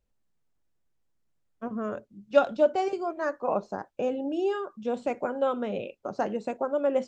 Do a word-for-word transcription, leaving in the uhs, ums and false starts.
Ajá. Yo, yo te digo una cosa, el mío, yo sé cuándo me, o sea, yo sé cuándo me